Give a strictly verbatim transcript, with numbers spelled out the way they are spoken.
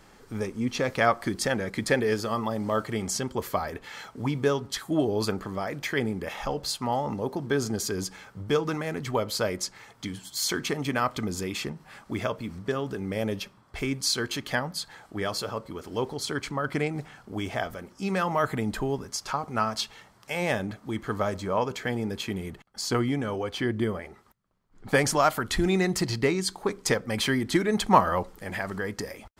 that you check out Kutenda. Kutenda is online marketing simplified. We build tools and provide training to help small and local businesses build and manage websites, do search engine optimization. We help you build and manage paid search accounts. We also help you with local search marketing. We have an email marketing tool that's top-notch, and we provide you all the training that you need so you know what you're doing. Thanks a lot for tuning in to today's quick tip. Make sure you tune in tomorrow and have a great day.